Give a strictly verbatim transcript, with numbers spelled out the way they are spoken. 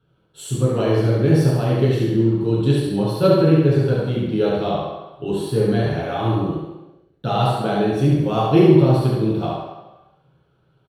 Supervisor نے صفائی کے شیڈول کو جس مؤثر طریقے سے ترتیب دیا تھا اس سے میں حیران ہوں۔ ٹاسک بیلنسنگ واقعی متاثر کن تھا۔